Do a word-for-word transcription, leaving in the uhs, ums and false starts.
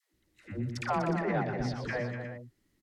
It's complicated, okay?